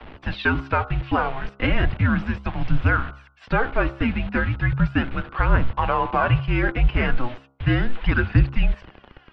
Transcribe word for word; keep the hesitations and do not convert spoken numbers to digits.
To show-stopping flowers and irresistible desserts, start by saving thirty-three percent with Prime on all body care and candles. Then get a fifteen